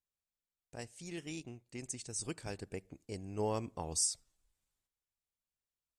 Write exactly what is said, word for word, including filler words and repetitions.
Bei viel Regen dehnt sich das Rückhaltebecken enorm aus.